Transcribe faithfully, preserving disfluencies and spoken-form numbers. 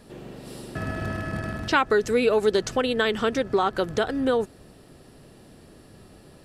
Chopper three over the twenty-nine hundred block of Dutton Mill